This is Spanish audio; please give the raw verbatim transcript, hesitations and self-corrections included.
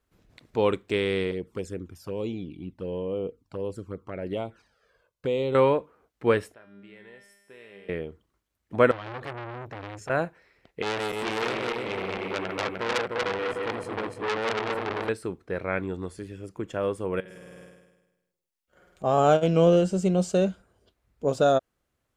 porque pues empezó y, y todo, todo se fue para allá. Pero pues también este, bueno, algo que me interesa es que, bueno, no todo es conocido de subterráneos. No sé si has escuchado sobre... Ay, no, de eso sí no sé. O sea,